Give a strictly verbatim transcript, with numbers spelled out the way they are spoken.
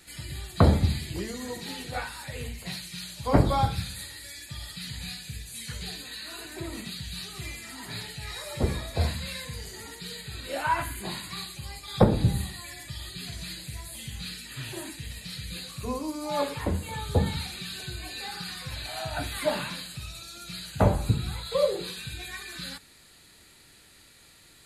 You'll be right. Come back. Yes. Ooh. Yes.